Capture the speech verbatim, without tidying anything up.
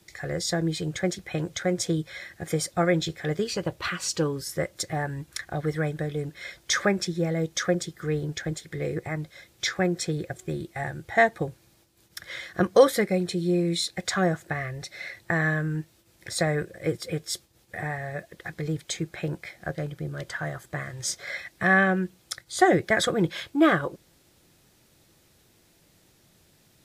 colours. So I'm using twenty pink, twenty of this orangey colour. These are the pastels that um, are with Rainbow Loom. twenty yellow, twenty green, twenty blue, and twenty of the um, purple. I'm also going to use a tie-off band. Um, so it's, it's uh, I believe two pink are going to be my tie-off bands. Um, so that's what we need. Now,